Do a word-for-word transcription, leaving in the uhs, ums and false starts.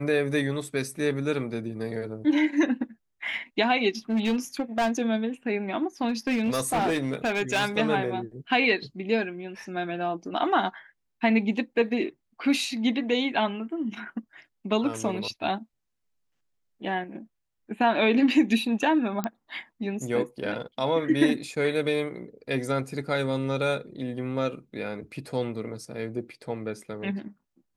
de evde Yunus besleyebilirim dediğine göre. Ya hayır, şimdi Yunus çok bence memeli sayılmıyor ama sonuçta Yunus Nasıl da değil mi? sevecen Yunus bir da hayvan. memeli. Hayır, biliyorum Yunus'un memeli olduğunu ama hani gidip de bir kuş gibi değil, anladın mı? Balık Anladım. sonuçta. Yani sen öyle bir düşüncen mi var Yunus Yok beslemek? ya. Ama bir şöyle benim egzantrik hayvanlara ilgim var. Yani pitondur mesela. Evde piton Hı beslemek. hı.